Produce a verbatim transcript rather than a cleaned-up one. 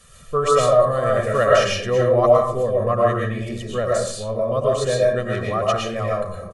First outcry and fresh, Joe walked the floor, muttering beneath his breath, while the mother sat grimly watching the outcome.